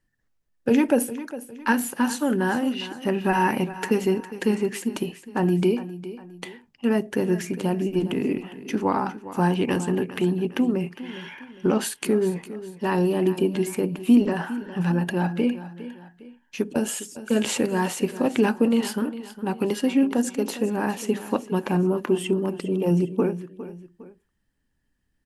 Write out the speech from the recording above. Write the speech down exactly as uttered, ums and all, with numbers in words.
Je pense, à, à son âge, elle va être très, très excitée à l'idée. Elle va être très excitée à l'idée de, tu vois, voyager dans un autre pays et tout, mais lorsque la réalité de cette vie-là va l'attraper, je pense qu'elle sera assez forte, la connaissant. La connaissance, je pense qu'elle sera assez forte mentalement pour surmonter les épaules.